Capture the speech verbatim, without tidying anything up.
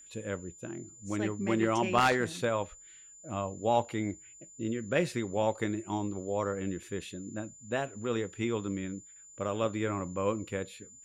to everything. It's when like you're meditation. When you're all by yourself, uh, walking, and you're basically walking on the water and you're fishing. That that really appealed to me. And but I love to get on a boat and catch